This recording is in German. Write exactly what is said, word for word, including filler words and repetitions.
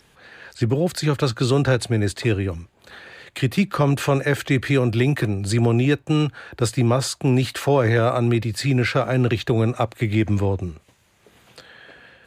Sie beruft sich auf das Gesundheitsministerium. Kritik kommt von F D P und Linken. Sie monierten, dass die Masken nicht vorher an medizinische Einrichtungen abgegeben wurden.